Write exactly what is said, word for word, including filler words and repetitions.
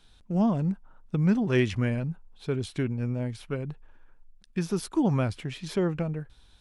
"One, the middle-aged man," said a student in the next bed, "is the schoolmaster she served under."